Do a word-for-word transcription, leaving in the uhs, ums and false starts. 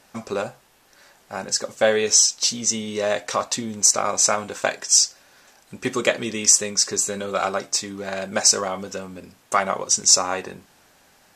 sampler, and it's got various cheesy uh, cartoon style sound effects, and people get me these things because they know that I like to uh, mess around with them and find out what's inside and